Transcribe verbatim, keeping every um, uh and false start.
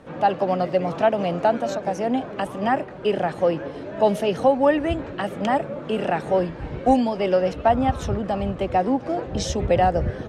tal como nos demostraron en tantas ocasiones Aznar y Rajoy. Con Feijóo vuelven Aznar y Rajoy, un modelo de España absolutamente caduco y superado.